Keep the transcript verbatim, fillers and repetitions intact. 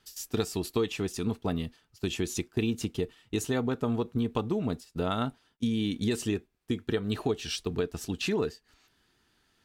стрессоустойчивости, ну, в плане устойчивости к критике. Если об этом вот не подумать, да, и если ты прям не хочешь, чтобы это случилось,